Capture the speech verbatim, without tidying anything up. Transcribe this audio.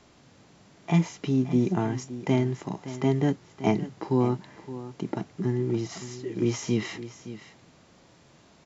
S P D R stands for Standard and Poor's Department receive